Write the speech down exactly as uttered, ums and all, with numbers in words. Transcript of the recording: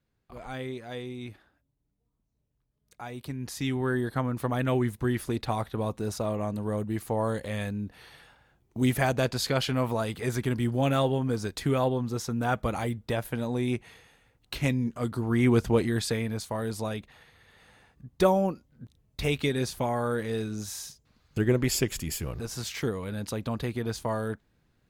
I I I can see where you're coming from. I know we've briefly talked about this out on the road before, and we've had that discussion of like, is it going to be one album? Is it two albums? This and that. But I definitely can agree with what you're saying as far as like, don't take it as far as they're going to be sixty soon. This is true. And it's like, don't take it as far